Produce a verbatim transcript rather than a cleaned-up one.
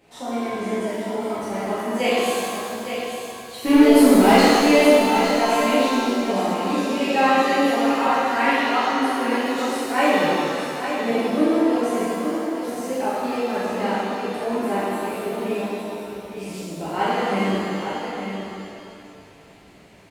Schon in diesem Symptom von zweitausendsechs. Ich finde zum Beispiel, dass Menschen, die dort nicht illegal sind, von Art kein ordnungspolitisches Freiheit. In der Gründung des Instituts, das wird auch hier immer wieder betont seitens der F D P, die sich liberale nennen.